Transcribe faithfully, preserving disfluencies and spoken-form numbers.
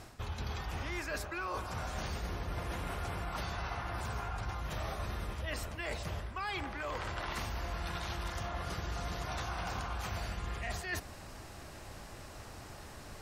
Dieses Blut ist nicht mein Blut. Es ist